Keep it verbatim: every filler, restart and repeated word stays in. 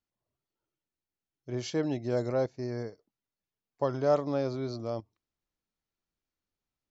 решебник география полярная звезда